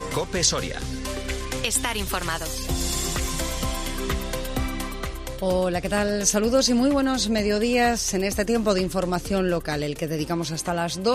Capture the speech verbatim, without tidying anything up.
COPE Soria. Estar informado. Hola, ¿qué tal? Saludos y muy buenos mediodías en este tiempo de información local, el que dedicamos hasta las dos.